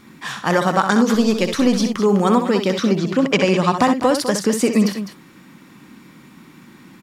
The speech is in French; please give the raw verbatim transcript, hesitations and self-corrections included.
Alors ah bah, un ouvrier qui a tous les diplômes ou un employé qui a tous les diplômes, eh ben, il n'aura pas le poste parce que c'est une...